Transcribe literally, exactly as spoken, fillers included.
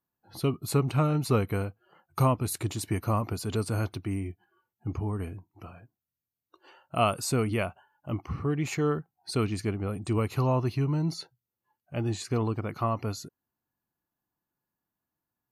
So sometimes, like, a, a compass could just be a compass. It doesn't have to be important, but... Uh, so, yeah, I'm pretty sure Soji's going to be like, do I kill all the humans? And then she's going to look at that compass.